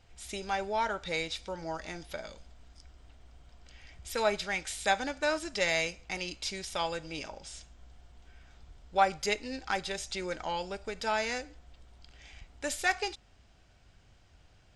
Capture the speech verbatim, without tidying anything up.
See my water page for more info. So I drink seven of those a day and eat two solid meals. Why didn't I just do an all liquid diet? The second